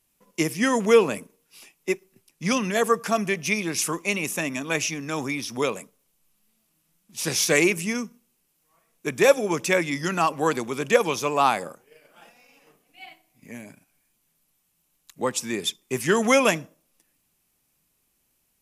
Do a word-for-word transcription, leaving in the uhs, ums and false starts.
If you're willing, if, you'll never come to Jesus for anything unless you know he's willing to save you. The devil will tell you you're not worthy. Well, the devil's a liar. Yeah. Watch this. If you're willing,